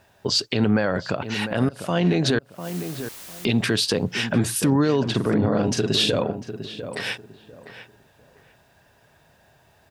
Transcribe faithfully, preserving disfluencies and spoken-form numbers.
in America. in America. And the findings and are the findings are interesting. interesting. I'm thrilled I'm to bring her onto the show.